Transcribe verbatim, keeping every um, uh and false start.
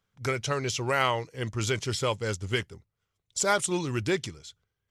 going to turn this around and present yourself as the victim. It's absolutely ridiculous.